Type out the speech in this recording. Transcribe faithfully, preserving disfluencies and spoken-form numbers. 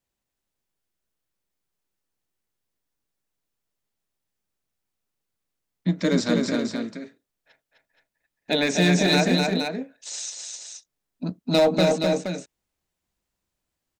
Interesante. Interesante. ¿El ese escenario? escenario? No, pues, no, pues, pues